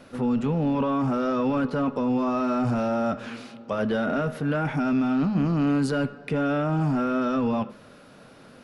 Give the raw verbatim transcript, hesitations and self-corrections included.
فجورها وتقواها قد أفلح من زكاها